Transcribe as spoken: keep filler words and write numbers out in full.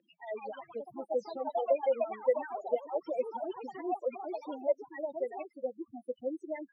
Das muss jetzt schon verwenden, genau. Der Auto ist wirklich gut und euch schon heute Fall auf der Seite der Buchmasse kennenzulernen.